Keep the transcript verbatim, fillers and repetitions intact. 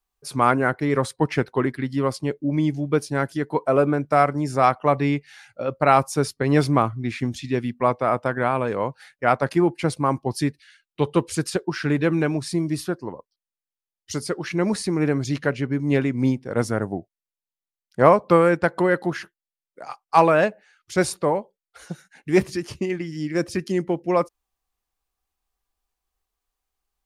má nějaký rozpočet, kolik lidí vlastně umí vůbec nějaký jako elementární základy práce s penězma, když jim přijde výplata a tak dále, jo. Já taky občas mám pocit, toto přece už lidem nemusím vysvětlovat. Přece už nemusím lidem říkat, že by měli mít rezervu. Jo, to je takové jako... Š... Ale přesto dvě třetiny lidí, dvě třetiny populace